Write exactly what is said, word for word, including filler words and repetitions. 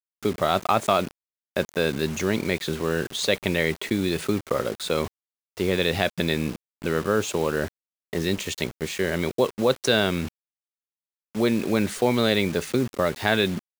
food product. I, I thought that the, the drink mixes were secondary to the food product. So to hear that it happened in the reverse order is interesting for sure. I mean, what what um when when formulating the food product, how did